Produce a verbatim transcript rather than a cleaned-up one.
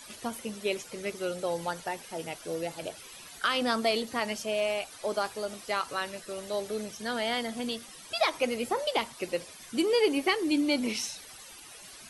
multitasking'i geliştirmek zorunda olmaktan kaynaklı oluyor. Hani aynı anda elli tane şeye odaklanıp cevap vermek zorunda olduğun için, ama yani hani bir dakika dediysem bir dakikadır. Dinle dediysem dinledir.